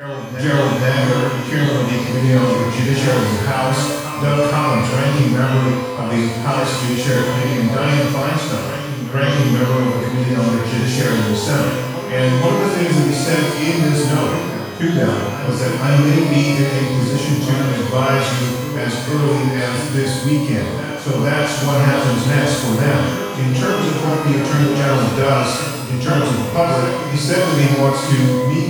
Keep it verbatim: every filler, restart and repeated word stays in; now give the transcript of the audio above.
Gerald Denver, chairman of the Committee on the Judiciary of the House, Doug Collins, ranking member of the House Judiciary Committee, and Dianne Feinstein, ranking member of the Committee on the Judiciary of the Senate. And one of the things that we said in this note to them was that I may be in a position to advise you as early as this weekend. So that's what happens next for them. In terms of what the Attorney General does, in terms of the public, he said that he wants to meet